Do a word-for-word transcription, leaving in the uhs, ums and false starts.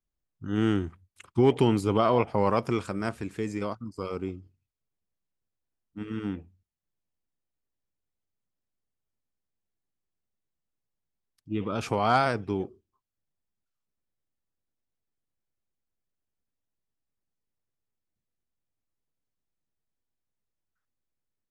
امم فوتونز بقى والحوارات اللي خدناها في الفيزياء واحنا صغيرين. امم يبقى شعاع الضوء.